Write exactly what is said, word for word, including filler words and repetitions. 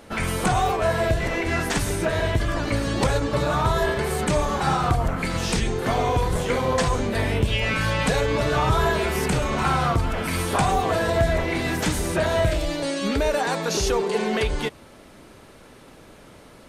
Show and make it.